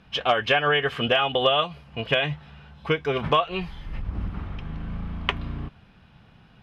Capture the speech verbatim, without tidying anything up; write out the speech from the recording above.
our generator from down below. Okay, quick little button.